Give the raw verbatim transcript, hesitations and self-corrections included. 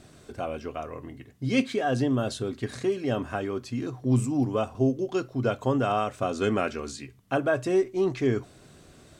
توجه قرار میگیره. یکی از این مسائل که خیلی هم حیاتیه حضور و حقوق کودکان در فضای مجازی. البته این که